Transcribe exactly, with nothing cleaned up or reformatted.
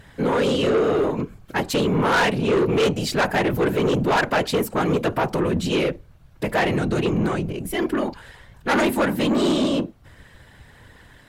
Noi, acei mari medici la care vor veni doar pacienți cu o anumită patologie pe care ne-o dorim noi, de exemplu, la noi vor veni